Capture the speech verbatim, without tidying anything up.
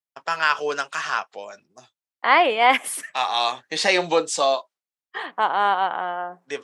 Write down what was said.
pangako ng kahapon. Ay, yes. Oo. Yung siya yung bunso. Oo, oo. Di